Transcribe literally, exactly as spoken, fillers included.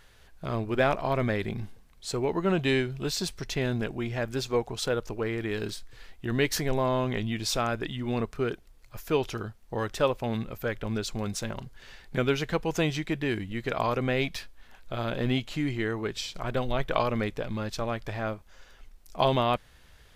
uh, without automating. So what we're going to do, let's just pretend that we have this vocal set up the way it is. You're mixing along and you decide that you want to put a filter or a telephone effect on this one sound. Now there's a couple things you could do. You could automate uh, an E Q here, which I don't like to automate that much. I like to have all my